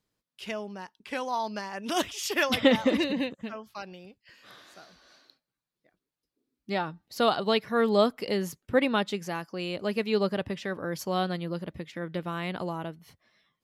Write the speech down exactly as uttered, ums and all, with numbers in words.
kill men, kill all men, like shit like that. Like, so funny. So yeah. So like her look is pretty much exactly like if you look at a picture of Ursula and then you look at a picture of Divine, a lot of